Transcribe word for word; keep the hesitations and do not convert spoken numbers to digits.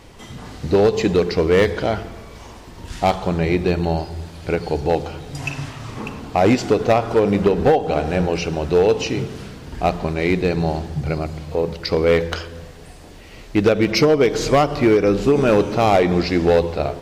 doći do čoveka ako ne idemo preko Boga. A isto tako ni do Boga ne možemo doći ako ne idemo prema od čoveka. I da bi čovjek shvatio i razumeo tajnu života,